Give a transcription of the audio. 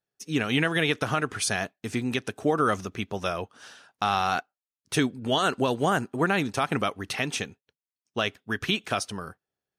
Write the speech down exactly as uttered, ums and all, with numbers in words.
you know, you're never going to get the one hundred percent. If you can get the quarter of the people, though, uh, to one, well, one, we're not even talking about retention, like repeat customer